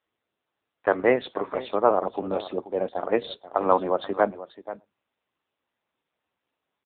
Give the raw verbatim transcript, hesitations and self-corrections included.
També és professora de la Fundació Pere Tarrés en la Universitat.